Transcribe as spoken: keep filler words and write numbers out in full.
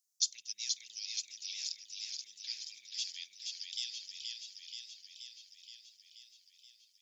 Es pretenien renovar l'art italià troncant amb el Renaixement.